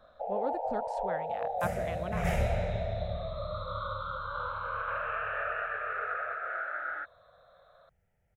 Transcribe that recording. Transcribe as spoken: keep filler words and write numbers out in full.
What were the clerks swearing at after Anne went out?